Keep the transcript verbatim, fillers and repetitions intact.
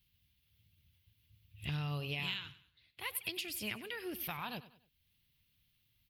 Oh, yeah. Yeah. That's interesting. I wonder who thought of